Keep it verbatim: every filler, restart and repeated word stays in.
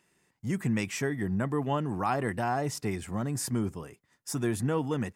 you can make sure your number one ride or die stays running smoothly, so there's no limit